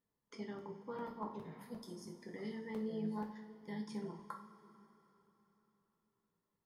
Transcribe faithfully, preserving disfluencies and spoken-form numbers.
tira gukoraho ubuvugizi turebe niba byakemuka